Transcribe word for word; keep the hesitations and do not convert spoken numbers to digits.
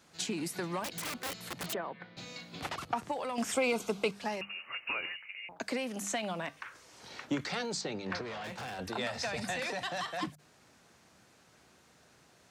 Choose the right tablet for the job. I've brought along three of the big players. I could even sing on it. You can sing into the iPad, yes. I'm not going to.